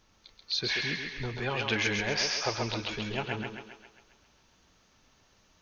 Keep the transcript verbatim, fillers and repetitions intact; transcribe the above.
Ce fut une auberge de jeunesse avant de devenir une